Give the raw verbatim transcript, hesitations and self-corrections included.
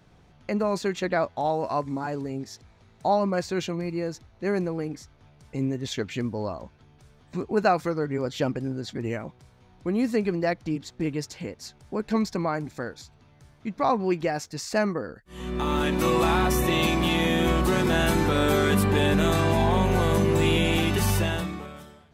And also check out all of my links, all of my social medias. They're in the links in the description below. F without further ado, let's jump into this video. When you think of Neck Deep's biggest hits, what comes to mind first? You'd probably guess December. I'm the last thing you'd remember. It's been a long, lonely December.